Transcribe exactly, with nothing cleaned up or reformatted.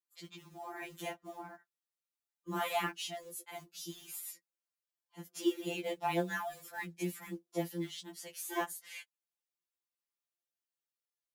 To do more and get more. My actions and peace have deviated by allowing for a different definition of success.